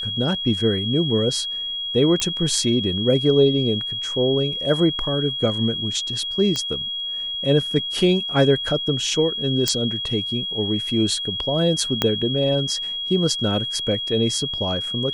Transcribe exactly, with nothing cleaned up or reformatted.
could not be very numerous, they were to proceed in regulating and controlling every part of government which displeased them. And if the king either cut them short in this undertaking or refused compliance with their demands, he must not expect any supply from the